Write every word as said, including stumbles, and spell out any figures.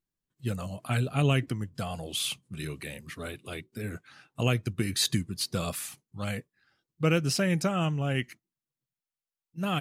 you know, I, I like the McDonald's video games, right? Like they're, I like the big stupid stuff, right? But at the same time, like, nah,